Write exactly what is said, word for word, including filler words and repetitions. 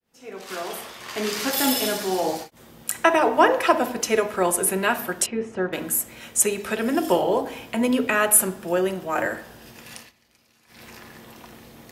Potato pearls, and you put them in a bowl. About one cup of potato pearls is enough for two servings. So you put them in the bowl, and then you add some boiling water.